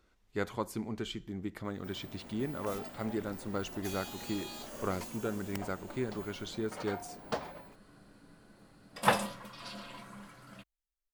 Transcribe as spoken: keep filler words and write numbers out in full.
ja trotzdem unterschiedlich, den Weg kann man ja unterschiedlich gehen, aber haben dir dann zum Beispiel gesagt, okay, oder hast du dann mit denen gesagt, okay, du recherchierst jetzt